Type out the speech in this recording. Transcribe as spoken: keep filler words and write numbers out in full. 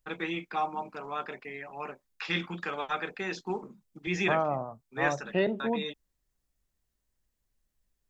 घर पे ही काम वाम करवा करके और खेल कूद करवा करके इसको बिजी रखें, हाँ हाँ, व्यस्त रखें, खेल कूद। ताकि